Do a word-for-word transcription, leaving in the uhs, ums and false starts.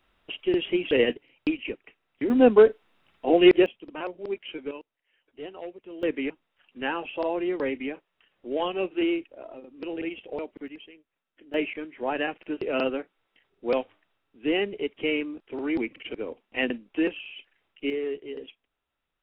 just as he said, Egypt. You remember it, only just about weeks ago, then over to Libya, now Saudi Arabia, one of the uh, Middle East oil-producing nations right after the other. Well, then it came three weeks ago, and this is, is